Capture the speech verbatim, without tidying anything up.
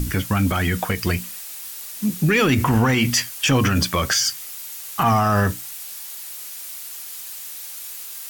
just run by you quickly. Really great children's books are